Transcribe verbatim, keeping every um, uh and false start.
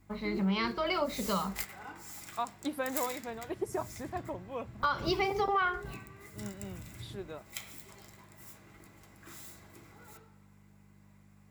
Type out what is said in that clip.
我是什么样？做六十个。哦，一分钟，一分钟，一个小时太恐怖了。哦，一分钟吗？嗯嗯，是的。